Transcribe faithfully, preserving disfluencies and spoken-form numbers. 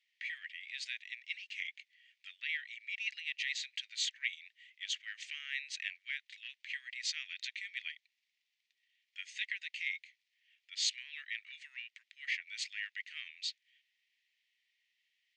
purity is that in any cake, the layer immediately adjacent to the screen is where fines and wet, low-purity solids accumulate. The thicker the cake, the smaller in overall proportion this layer becomes.